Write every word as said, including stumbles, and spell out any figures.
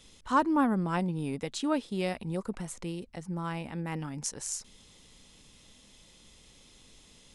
Pardon my reminding you that you are here in your capacity as my amanuensis.